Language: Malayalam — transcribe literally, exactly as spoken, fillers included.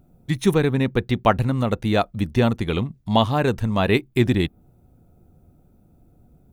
തിരിച്ചുവരവിനെപ്പറ്റി പഠനം നടത്തിയ വിദ്യാർത്ഥികളും മഹാരഥന്മാരെ എതിരേറ്റു